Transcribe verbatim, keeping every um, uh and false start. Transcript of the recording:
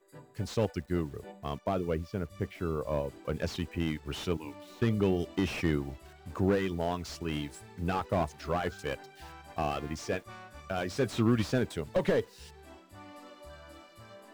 consult the guru. Um, by the way, he sent a picture of an S V P Russillo single issue gray long sleeve knockoff dry fit uh, that he sent. Uh, he said Cerruti sent it to him. Okay.